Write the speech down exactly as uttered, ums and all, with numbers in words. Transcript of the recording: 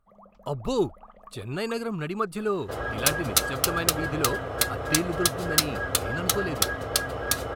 అబ్బో! చెన్నై నగరం నడిమధ్యలో ఇలాంటి నిశ్శబ్దమైన వీధిలో అద్దె ఇల్లు దొరుకుతుందని నేను అనుకోలేదు.